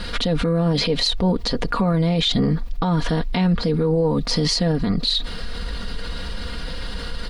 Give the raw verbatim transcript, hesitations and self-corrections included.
a variety of sports at the coronation, Arthur amply rewards his servants.